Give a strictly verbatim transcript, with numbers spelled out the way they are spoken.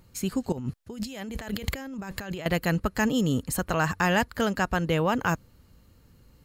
Si hukum. Ujian ditargetkan bakal diadakan pekan ini setelah alat kelengkapan Dewan atau